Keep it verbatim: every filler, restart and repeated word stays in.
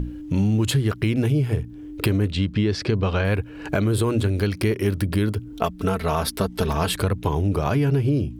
मुझे यकीन नहीं है कि मैं जीपीएस के बगैर अमेज़न जंगल के इर्द गिर्द अपना रास्ता तलाश कर पाऊंगा या नहीं।